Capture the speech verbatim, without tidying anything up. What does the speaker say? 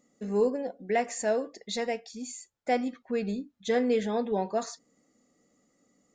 Vaughn, Black Thought, Jadakiss, Talib Kweli, John Legend ou encore Smith.